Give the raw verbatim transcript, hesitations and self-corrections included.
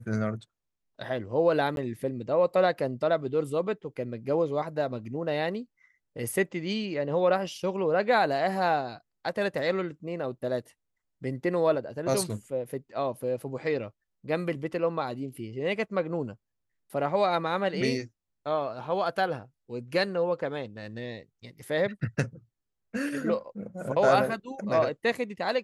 ليوناردو. حلو، هو اللي عامل الفيلم ده. هو طالع كان طالع بدور ظابط، وكان متجوز واحده مجنونه يعني. الست دي يعني هو راح الشغل ورجع لقاها قتلت عياله الاثنين او الثلاثه، بنتين وولد، قتلتهم اصلا. في في اه في, في بحيره جنب البيت اللي هم قاعدين فيه، لان هي كانت مجنونه. فراح هو قام عمل ايه؟ بي... اه هو قتلها واتجن هو كمان، لان يعني فاهم. له- فهو لا لا اخده، اه لا اتاخد يتعالج